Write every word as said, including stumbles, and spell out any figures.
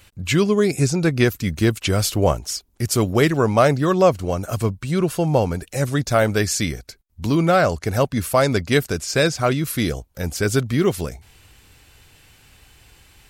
Jewelry isn't a gift you give just once. It's a way to remind your loved one of a beautiful moment every time they see it. Blue Nile can help you find the gift that says how you feel and says it beautifully.